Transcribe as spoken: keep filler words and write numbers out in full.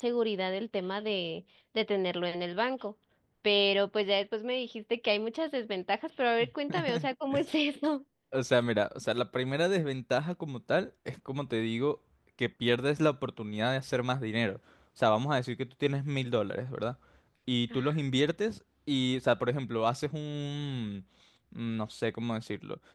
seguridad el tema de, de tenerlo en el banco. Pero pues ya después me dijiste que hay muchas desventajas, pero a ver, cuéntame, o sea, ¿cómo es eso? O sea, mira, o sea, la primera desventaja como tal es como te digo, que pierdes la oportunidad de hacer más dinero. O sea, vamos a decir que tú tienes mil dólares, ¿verdad? Y tú los inviertes y, o sea, por ejemplo, haces un, no sé cómo decirlo.